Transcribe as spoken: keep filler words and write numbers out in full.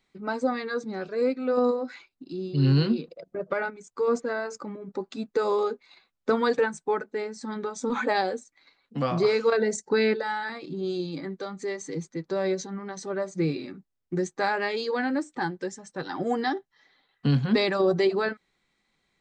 Más o menos me arreglo Ujú. y preparo mis cosas, como un poquito, tomo el transporte, son dos horas, Bah, llego a la escuela y entonces este, todavía son unas horas de, de estar ahí. Bueno, no es tanto, es hasta la una, ujú. pero de igual.